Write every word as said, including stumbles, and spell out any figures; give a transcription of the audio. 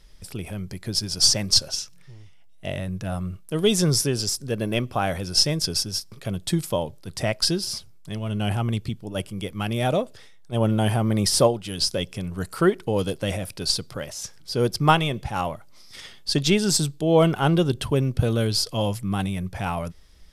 him because there's a census. Mm. And um, the reasons there's a, that an empire has a census is kind of twofold. The taxes, they want to know how many people they can get money out of, and they want to know how many soldiers they can recruit or that they have to suppress. So it's money and power. So Jesus is born under the twin pillars of money and power.